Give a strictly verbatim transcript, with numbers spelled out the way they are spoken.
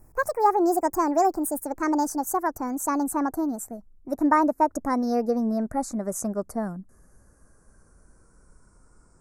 Practically every musical tone really consists of a combination of several tones sounding simultaneously, the combined effect upon the ear giving the impression of a single tone.